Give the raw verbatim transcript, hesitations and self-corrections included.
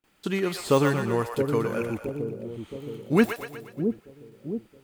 University of Southern North Dakota at Hoopole. With